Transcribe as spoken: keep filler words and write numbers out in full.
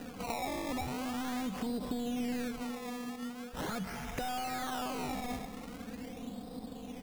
حتى